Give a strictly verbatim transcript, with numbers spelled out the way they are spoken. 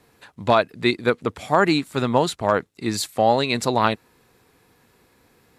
But the, the, the party, for the most part, is falling into line.